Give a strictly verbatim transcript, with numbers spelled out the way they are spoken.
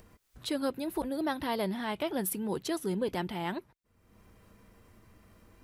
Trường hợp những phụ nữ mang thai lần hai cách lần sinh mổ trước dưới mười tám tháng.